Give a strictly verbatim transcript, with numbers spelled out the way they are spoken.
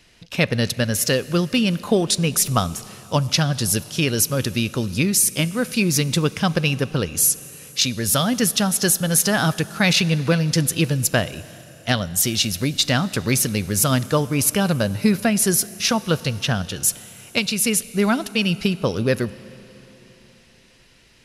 Cabinet Minister will be in court next month on charges of careless motor vehicle use and refusing to accompany the police. She resigned as Justice Minister after crashing in Wellington's Evans Bay. Allen says she's reached out to recently resigned Golri Skadaman, who faces shoplifting charges. And she says there aren't many people who ever